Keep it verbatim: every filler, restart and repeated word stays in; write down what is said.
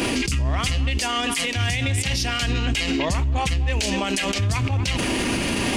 Rock the dance in any session. Rock up the woman, now rock up the